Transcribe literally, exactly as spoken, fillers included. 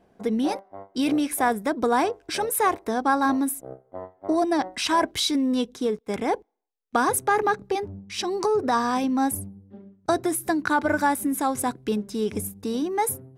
Алдымен ермек сазды былай жұмсартып аламыз. Оны шар пішініне келтіріп, бас бармақпен шыңғылдаймыз. Ыдыстың қабырғасын саусақпен тегістейміз.